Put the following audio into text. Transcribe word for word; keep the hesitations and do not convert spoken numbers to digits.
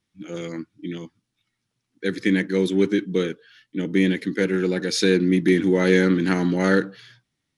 uh, you know, everything that goes with it. But, you know, being a competitor, like I said, me being who I am and how I'm wired,